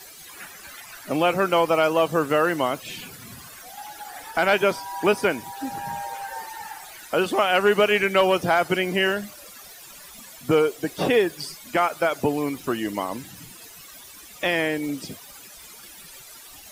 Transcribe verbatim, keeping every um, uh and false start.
and let her know that I love her very much. And I just, listen, I just want everybody to know what's happening here. The the kids got that balloon for you, Mom. And